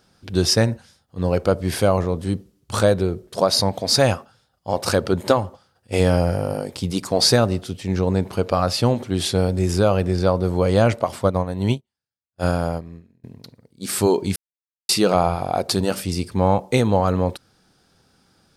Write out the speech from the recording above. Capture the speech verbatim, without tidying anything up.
de scène, on n'aurait pas pu faire aujourd'hui près de trois cents concerts en très peu de temps. Et euh, qui dit concert dit toute une journée de préparation, plus euh, des heures et des heures de voyage, parfois dans la nuit. Euh, il faut, il faut réussir à, à tenir physiquement et moralement.